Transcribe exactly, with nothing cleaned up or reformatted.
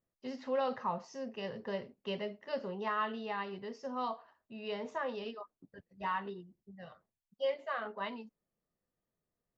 就是除了考试给的给给的各种压力啊，有的时候语言上也有很多的压力，真的，时间上管理。